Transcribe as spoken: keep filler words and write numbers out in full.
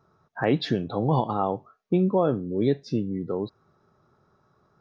喺傳統學校應該唔會一次遇到